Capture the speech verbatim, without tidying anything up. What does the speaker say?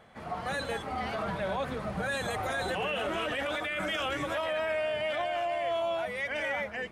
Cuédele el negocio. Cuédele, cuédele. No, no, lo mismo que tiene el mío, lo mismo que tiene.